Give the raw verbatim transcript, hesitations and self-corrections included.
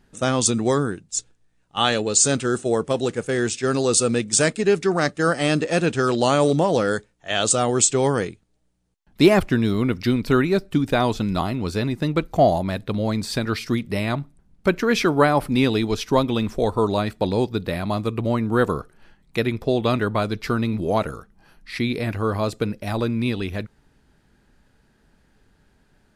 thousand words. Iowa Center for Public Affairs Journalism Executive Director and Editor Lyle Muller has our story. The afternoon of June thirtieth, two thousand nine was anything but calm at Des Moines' Center Street Dam. Patricia Ralph Neely was struggling for her life below the dam on the Des Moines River, getting pulled under by the churning water. She and her husband, Alan Neely, had